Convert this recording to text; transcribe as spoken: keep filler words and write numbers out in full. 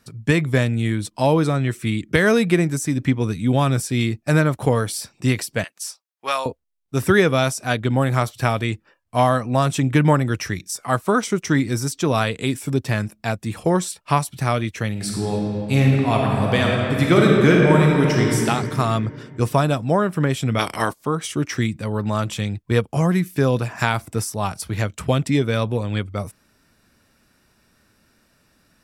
big venues, always on your feet, barely getting to see the people that you want to see. And then, of course, the expense. Well, the three of us at Good Morning Hospitality are launching Good Morning Retreats. Our first retreat is this July eighth through the tenth at the Horst Hospitality Training School in Auburn, Alabama. If you go to good morning retreats dot com, you'll find out more information about our first retreat that we're launching. We have already filled half the slots. We have twenty available, and we have about